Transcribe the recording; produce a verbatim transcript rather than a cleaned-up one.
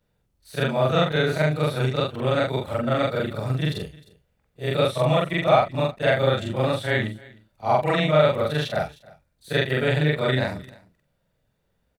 ସେ ମଦର ଟେରେସାଙ୍କ ସହିତ ତୁଳନାକୁ ଖଣ୍ଡନ କରି କହନ୍ତି ଯେ ଏକ ସମର୍ପିତ ଆତ୍ମତ୍ୟାଗର ଜୀବନଶୈଳୀ ଆପଣେଇବାର ପ୍ରଚେଷ୍ଟା ସେ କେବେ ହେଲେ କରିନାହାନ୍ତି।